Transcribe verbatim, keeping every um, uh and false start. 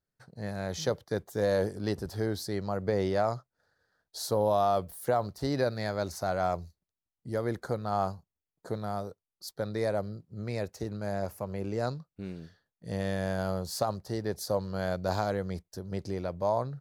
Eh, köpt ett eh, litet hus i Marbella. Så uh, framtiden är väl så här, uh, jag vill kunna, kunna spendera mer tid med familjen. Mm. Eh, samtidigt som eh, det här är mitt, mitt lilla barn.